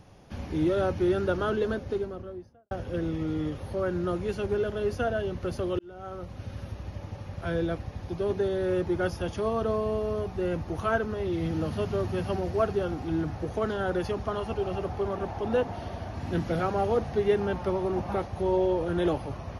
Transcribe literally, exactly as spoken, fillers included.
Y yo pidiendo amablemente que me revisara, el joven no quiso que le revisara y empezó con la, la actitud de picarse a choro, de empujarme, y nosotros que somos guardias, el empujón es agresión para nosotros y nosotros podemos responder. Empezamos a golpe y él me pegó con un casco en el ojo.